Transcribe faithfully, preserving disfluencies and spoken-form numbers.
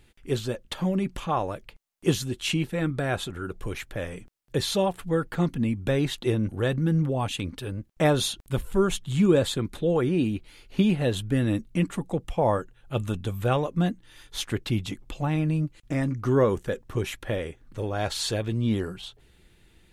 is that Tony Pollock is the chief ambassador to PushPay, a software company based in Redmond, Washington. As the first U S employee, he has been an integral part of the development, strategic planning, and growth at PushPay the last seven years.